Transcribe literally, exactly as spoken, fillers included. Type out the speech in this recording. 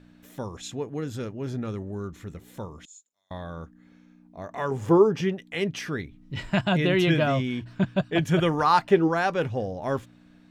first. What what is a what is another word for the first? Our our, our virgin entry there into you go. the into the rockin' rabbit hole. Our